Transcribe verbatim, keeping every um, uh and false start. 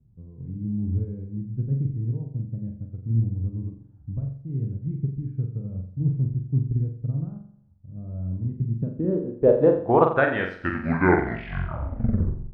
Им уже для таких тренировок, им, конечно, как минимум уже нужен бассейн. Вика пишет: слушаем физкульт, привет, страна. Мне пятьдесят пять лет, город Донецк. Регулярно.